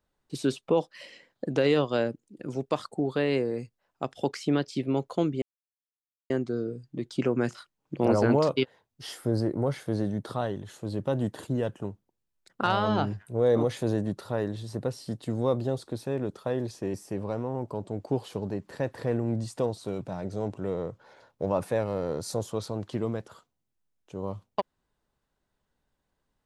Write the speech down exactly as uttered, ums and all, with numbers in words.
de ce sport. D'ailleurs, euh, vous parcourez euh, approximativement combien de, de kilomètres dans Alors un moi, tri? je faisais, moi, je faisais du trail, je faisais pas du triathlon. Euh, Ah, ouais, moi, je faisais du trail. Je sais pas si tu vois bien ce que c'est. Le trail, c'est, c'est vraiment quand on court sur des très très longues distances. Euh, par exemple, euh, on va faire euh, cent soixante kilomètres, tu vois.